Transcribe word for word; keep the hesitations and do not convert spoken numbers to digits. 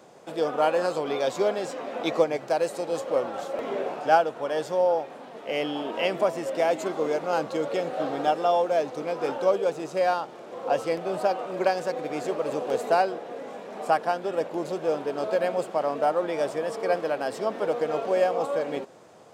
De honrar esas obligaciones y conectar estos dos pueblos. Claro, por eso el énfasis que ha hecho el gobierno de Antioquia en culminar la obra del túnel del Toyo, así sea haciendo un, un gran sacrificio presupuestal, sacando recursos de donde no tenemos para honrar obligaciones que eran de la nación, pero que no podíamos permitir.